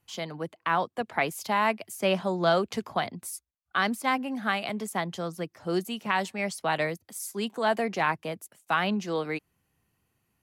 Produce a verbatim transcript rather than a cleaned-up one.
without the price tag, say hello to Quince. I'm snagging high-end essentials like cozy cashmere sweaters, sleek leather jackets, fine jewelry.